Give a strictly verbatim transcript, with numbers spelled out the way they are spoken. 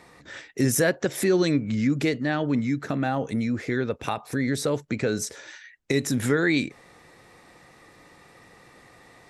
Is that the feeling you get now when you come out and you hear the pop for yourself? Because it's very